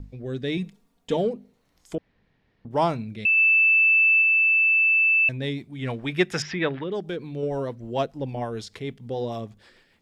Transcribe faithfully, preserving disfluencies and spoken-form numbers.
where they don't run game. And they, you know, we get to see a little bit more of what Lamar is capable of